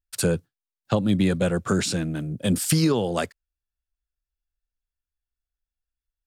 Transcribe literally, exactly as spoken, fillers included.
to help me be a better person and, and feel like